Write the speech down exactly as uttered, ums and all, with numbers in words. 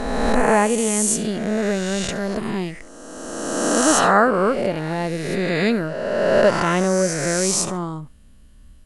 Raggedy Ann's eating the ringer in the bank. It was hard work getting Raggedy the ringer, but Dinah was very strong.